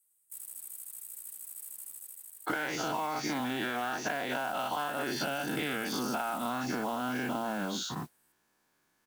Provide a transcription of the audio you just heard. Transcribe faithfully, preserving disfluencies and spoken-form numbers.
Great Martian Meteor, I say that a pilot is here in about one hundred miles.